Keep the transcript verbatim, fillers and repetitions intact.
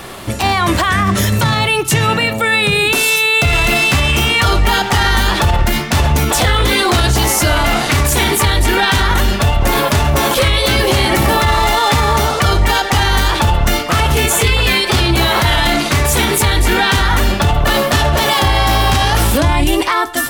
Empire fighting to be free. Oh Papa, tell me what you saw. Ten times around, can you hear the call? Oh Papa, I can see it in your hand. Ten times around, flying out the